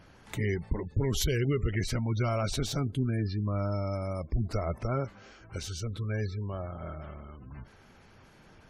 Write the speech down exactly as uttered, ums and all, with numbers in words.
che pro- prosegue perché siamo già alla sessantunesima puntata, la sessantunesima